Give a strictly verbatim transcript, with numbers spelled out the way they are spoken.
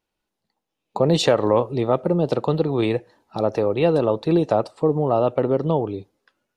Conèixer-lo li va permetre contribuir a la teoria de la utilitat formulada per Bernoulli.